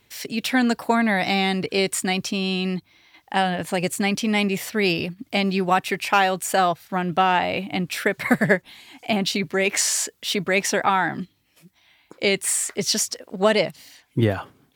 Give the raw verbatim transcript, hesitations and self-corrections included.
You turn the corner and it's nineteen. Uh, it's like it's nineteen ninety-three, and you watch your child self run by and trip her, and she breaks she breaks her arm. It's it's just what if? Yeah.